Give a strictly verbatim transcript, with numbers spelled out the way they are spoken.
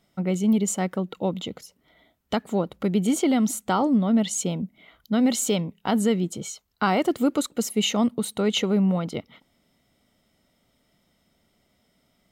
в магазине Recycled Objects. Так вот, победителем стал номер семь. Номер семь. Отзовитесь. А этот выпуск посвящен устойчивой моде.